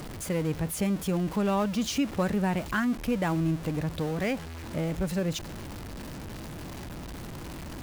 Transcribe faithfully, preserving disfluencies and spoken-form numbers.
essere dei pazienti oncologici può arrivare anche da un integratore. Eh, professore